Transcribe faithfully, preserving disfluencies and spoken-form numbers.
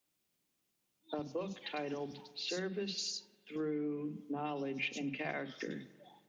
a book titled Service Through Knowledge and Character.